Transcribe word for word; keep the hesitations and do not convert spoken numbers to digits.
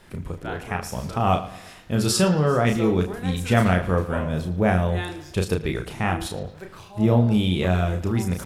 You can put the word Castle on top. And it was a similar idea with the Gemini program as well, just a bigger capsule. The only, uh, the reason the